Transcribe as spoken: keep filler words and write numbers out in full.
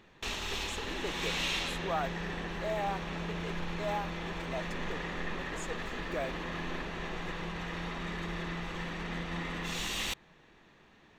casa'in da biyar zuwa dubu ɗaya da ɗari ɗaya da talatin da hudu wanda Sarki Gani